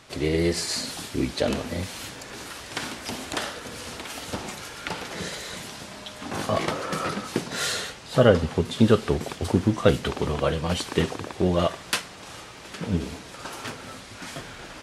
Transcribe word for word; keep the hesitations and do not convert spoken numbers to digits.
です。ゆいちゃんのね。あ、さらにこっちにちょっと奥深いところがありまして、ここが、うん